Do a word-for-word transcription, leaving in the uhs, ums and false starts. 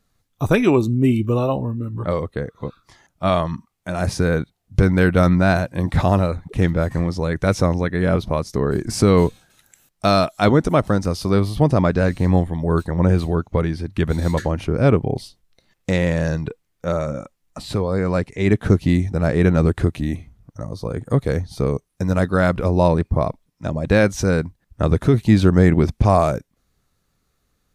I think it was me, but I don't remember. Oh, okay. Well, um, and I said, been there, done that. And Kana came back and was like, that sounds like a YabsPod story. So uh, I went to my friend's house. So there was this one time my dad came home from work and one of his work buddies had given him a bunch of edibles. And uh, so I like ate a cookie, then I ate another cookie. And I was like, okay. So, and then I grabbed a lollipop. Now my dad said, now the cookies are made with pot.